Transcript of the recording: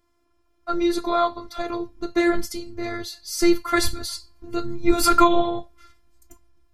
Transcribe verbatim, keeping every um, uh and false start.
A musical album titled The Berenstein Bears Save Christmas, the Musical!